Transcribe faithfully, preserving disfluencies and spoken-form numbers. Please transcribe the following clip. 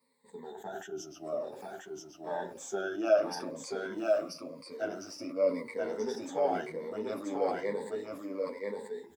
The manufacturers as well, manufacturers as well. And so yeah, it was daunting. So yeah, it was daunting. And it was a steep learning curve. And at the time, when you're learning anything, whenever you're learning anything,